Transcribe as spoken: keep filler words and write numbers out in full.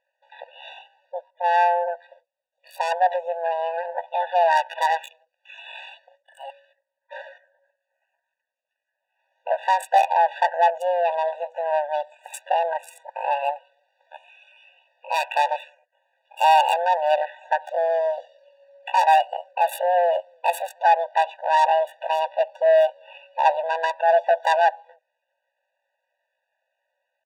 Então, sábado de manhã eu vou lá atrás. Eu faço a faculdade de análise de desenvolvimento de sistemas, é, é cara, é, é maneiro, só que, cara, essa, essa história em particular é estranha porque é de uma matéria que eu tava